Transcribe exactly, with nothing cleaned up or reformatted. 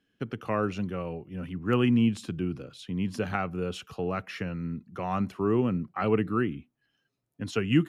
at the cards and go, you know, he really needs to do this. He needs to have this collection gone through, and I would agree. And so you